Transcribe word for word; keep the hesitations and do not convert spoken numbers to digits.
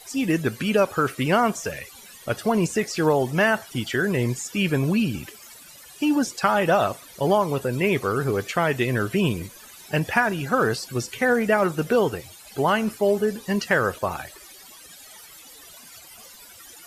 proceeded to beat up her fiancé, a twenty-six-year-old math teacher named Stephen Weed. He was tied up, along with a neighbor who had tried to intervene, and Patty Hearst was carried out of the building, blindfolded and terrified.